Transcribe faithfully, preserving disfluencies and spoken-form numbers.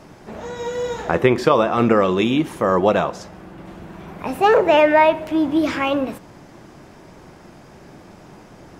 I think so, like under a leaf or what else? I think they might be behind us.